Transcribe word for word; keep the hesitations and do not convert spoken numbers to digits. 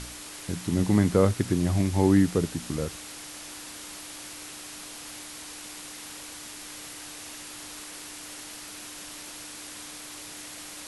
Eh, Tú me comentabas que tenías un hobby particular.